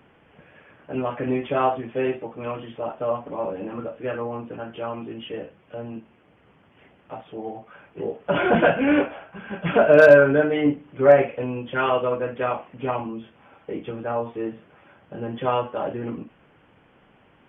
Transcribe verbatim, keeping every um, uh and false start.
and like a new child through Facebook, and we all just like talk about it, and then we got together once and had jams and shit, and I swore. um, then me, Greg and Charles all had jams at each other's houses, and then Charles started doing